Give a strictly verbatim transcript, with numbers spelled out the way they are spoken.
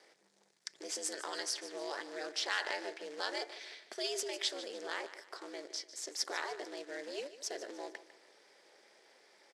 This is an honest, raw, and real chat. I hope you love it. Please make sure that you like, comment, subscribe, and leave a review so that more people